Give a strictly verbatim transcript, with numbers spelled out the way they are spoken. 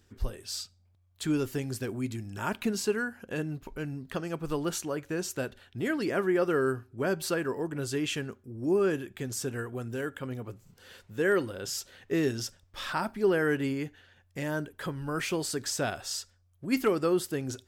place. Two of the things that we do not consider in, in coming up with a list like this that nearly every other website or organization would consider when they're coming up with their lists is popularity and commercial success. We throw those things